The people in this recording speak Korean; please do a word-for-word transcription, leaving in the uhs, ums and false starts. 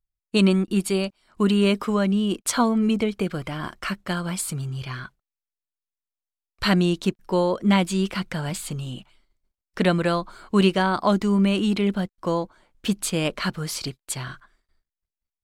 이는 이제 우리의 구원이 처음 믿을 때보다 가까웠음이니라. 밤이 깊고 낮이 가까웠으니 그러므로 우리가 어두움의 일을 벗고 빛의 갑옷을 입자.